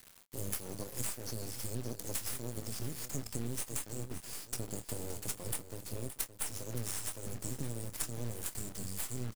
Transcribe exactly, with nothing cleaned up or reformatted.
Sauber ist, also das Leben, was ich vor, wenn ich nicht und genieße das Leben, so dass das Ganze passiert, sozusagen, das ist eine Gegenreaktion auf die, die Film.